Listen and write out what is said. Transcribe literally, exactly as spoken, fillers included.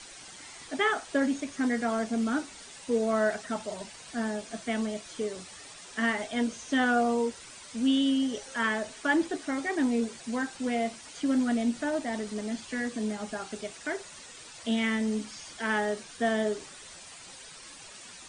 about thirty-six hundred dollars a month for a couple, uh, a family of two. Uh, and so we uh, fund the program, and we work with two in one Info that administers and mails out the gift cards. And uh, the